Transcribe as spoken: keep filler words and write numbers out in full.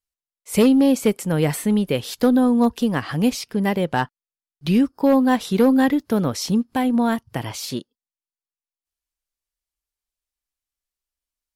清明節の休みで人の動きが激しくなれば、流行が広がるとの心配もあったらしい。